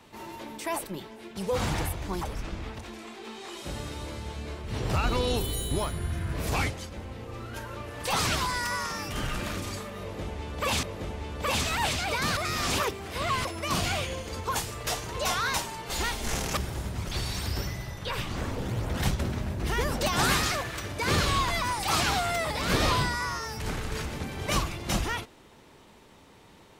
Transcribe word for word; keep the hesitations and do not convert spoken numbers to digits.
Trust me, you won't be disappointed. Battle one. Fight!